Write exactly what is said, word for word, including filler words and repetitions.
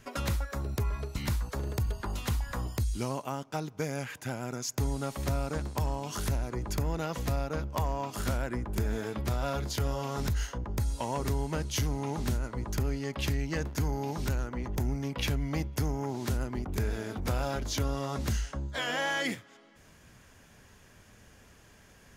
لااقل بهتر از تو نفر آخری، تو نفر آخری دلبر جان. آروم جونمی تو یکی یه دونمی، اونی که میدونمی دلبر جان. ای